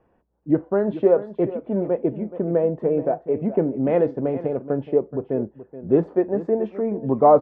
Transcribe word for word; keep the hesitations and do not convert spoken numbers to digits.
Your friendships, if you can, if you can maintain, if you can manage to maintain a friendship within this fitness industry, regardless